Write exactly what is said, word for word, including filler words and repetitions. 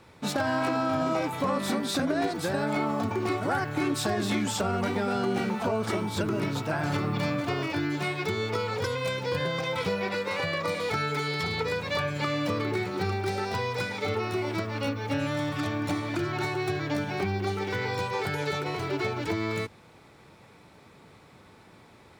Stout, quotes on Simmons Down. Racking says you son of a gun, quotes on Simmons Down.